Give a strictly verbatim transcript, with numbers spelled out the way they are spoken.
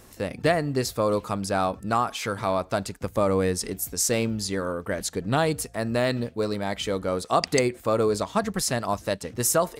thing. Then this photo comes out, not sure how authentic the photo is. It's the same, zero regrets, good night. And then Willie Macchio goes, update, photo is one hundred percent authentic. The self